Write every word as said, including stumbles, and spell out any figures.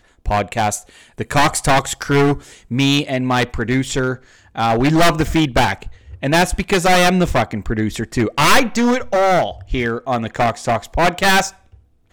podcast. The Cox Talks crew, me and my producer, uh, we love the feedback. And that's because I am the fucking producer too. I do it all here on the Cox Talks podcast.